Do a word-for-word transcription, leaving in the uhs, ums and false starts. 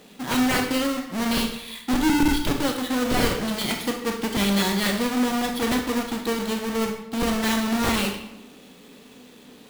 আমরা কেউ মানে নতুন জিনিসটাকে অত সহজে মানে অ্যাকসেপ্ট করতে চাই না, যার যেগুলো আমরা চেনা পরিচিত, যেগুলো দিয়ে আমরা মনে হয়